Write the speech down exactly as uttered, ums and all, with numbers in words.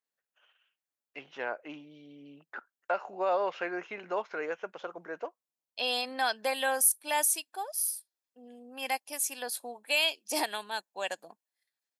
Y ya, ¿y has jugado Silent Hill dos? ¿Te la llegaste a pasar completo? Eh, no, de los clásicos, mm, mira que si los jugué, ya no me acuerdo.